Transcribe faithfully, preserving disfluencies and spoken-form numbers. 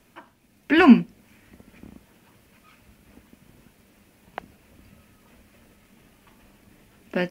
bloem.